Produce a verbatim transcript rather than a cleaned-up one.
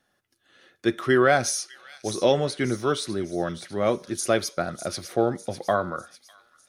The cuirass was almost universally worn throughout its lifespan as a form of armour.